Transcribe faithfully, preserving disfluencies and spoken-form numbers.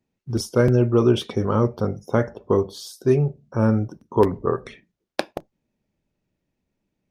The Steiner brothers came out and attacked both Sting and Goldberg.